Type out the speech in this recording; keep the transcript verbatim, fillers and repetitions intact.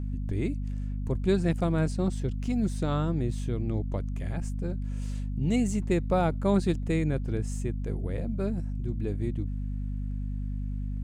I P. Pour plus d'informations sur qui nous sommes et sur nos podcasts, n'hésitez pas à consulter notre site web w w w point